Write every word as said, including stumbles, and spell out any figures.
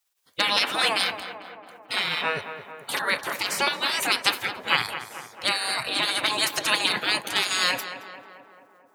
You're leveling up um, your professional ways in a different way. You're, you know, you've been used to doing your own plans.